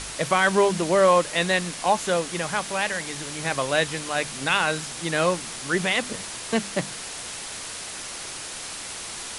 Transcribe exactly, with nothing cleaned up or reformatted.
if I ruled the world. And then also, you know, how flattering is it when you have a legend like Nas, you know, revamping?